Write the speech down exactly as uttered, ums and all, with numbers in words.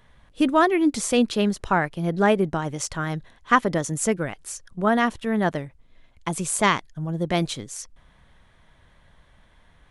He'd wandered into Saint James Park and had lighted by this time half a dozen cigarettes, one after another, as he sat on one of the benches.